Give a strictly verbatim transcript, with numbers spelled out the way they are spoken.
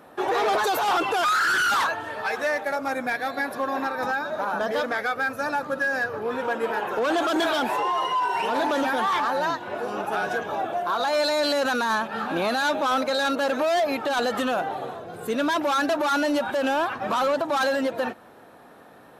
అయితే ఇక్కడ మరి మెగా ఫ్యాన్స్ కూడా ఉన్నారు కదా, మెగా ఫ్యాన్సా లేకపోతే ఓన్లీ బండి ఫ్యాన్స్? ఓన్లీ బండి ఫ్యాన్స్, ఓన్లీ బండి ఫ్యాన్స్. అలా ఇలా లేదన్న, నేను పవన్ కళ్యాణ్ తరపు ఇటు అల్లర్జును. సినిమా బాగుంటే బాగుందని చెప్తాను, బాగోతే బాగలేదని చెప్తాను.